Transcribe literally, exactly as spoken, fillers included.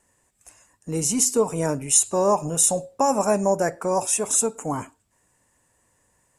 Les historiens du sport ne sont pas vraiment d'accord sur ce point.